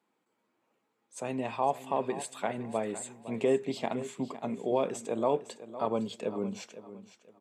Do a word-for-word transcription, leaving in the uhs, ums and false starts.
Seine Haarfarbe ist rein weiß, ein gelblicher Anflug an Ohr ist erlaubt, aber nicht erwünscht.